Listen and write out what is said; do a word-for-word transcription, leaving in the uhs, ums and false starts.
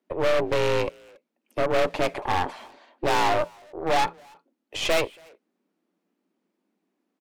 will be, it will kick off. Now, what shape